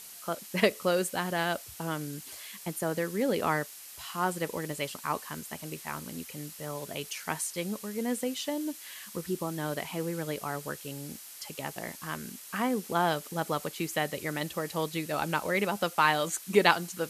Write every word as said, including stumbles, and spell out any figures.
cl- close that up. Um, and so there really are positive organizational outcomes that can be found when you can build a trusting organization where people know that, hey, we really are working together. Um, I love, love, love what you said that your mentor told you, though. I'm not worried about the files. Get out into the